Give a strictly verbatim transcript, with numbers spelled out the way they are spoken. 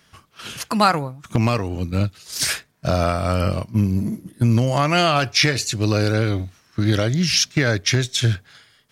В Комарово. В Комарово, да. А, ну, она отчасти была иронически, отчасти